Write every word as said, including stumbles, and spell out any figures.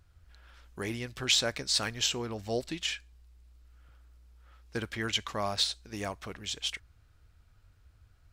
radian per second sinusoidal voltage that appears across the output resistor.